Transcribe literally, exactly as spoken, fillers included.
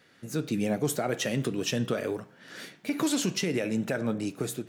ti viene a costare cento duecento euro. Che cosa succede all'interno di questo